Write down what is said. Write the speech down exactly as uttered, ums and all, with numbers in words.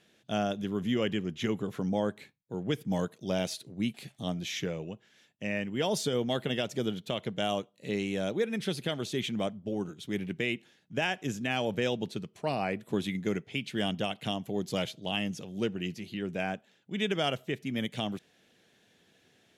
uh, the review I did with Joker for Mark, or with Mark, last week on the show. And we also, Mark and I got together to talk about a, uh, we had an interesting conversation about borders. We had a debate that is now available to the Pride. Of course, you can go to patreon.com forward slash Lions of Liberty to hear that. We did about a fifty minute conversation.